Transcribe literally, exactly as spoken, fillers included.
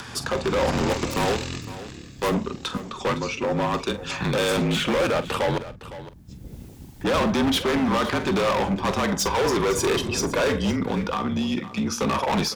Das Kat jeder auch eine Woche drauf. Träumer, Schlaumer hatte. Ähm, Schleudertrauma. Ja, und dementsprechend war Katja da auch ein paar Tage zu Hause, weil es ihr echt nicht so geil ging und Amelie ging es danach auch nicht so